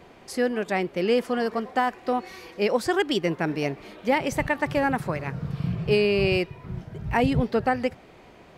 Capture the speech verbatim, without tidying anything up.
no traen teléfono de contacto eh, o se repiten también. Ya esas cartas quedan afuera. Eh, hay un total de